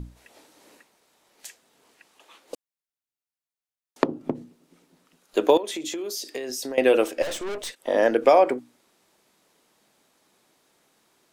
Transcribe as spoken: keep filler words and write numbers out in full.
The bowl she chose is made out of ash wood and about